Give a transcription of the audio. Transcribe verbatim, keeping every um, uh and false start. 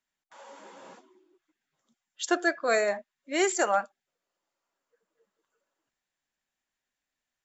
Что такое? Весело?